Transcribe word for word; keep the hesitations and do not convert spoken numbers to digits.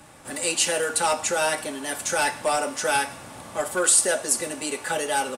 an H header top track and an F track bottom track, our first step is going to be to cut it out of the